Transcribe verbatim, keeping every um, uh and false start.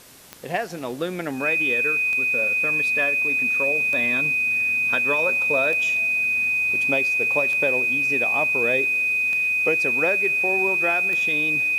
It has an aluminum radiator with a thermostatically controlled fan, hydraulic clutch, which makes the clutch pedal easy to operate. But it's a rugged four-wheel drive machine